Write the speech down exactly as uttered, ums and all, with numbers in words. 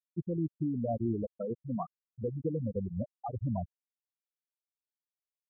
വിഫലീച്ചയില്ലാതെയുള്ള പ്രയത്നമാണ് വെങ്കല മെഡലിന് അർഹമാക്കി.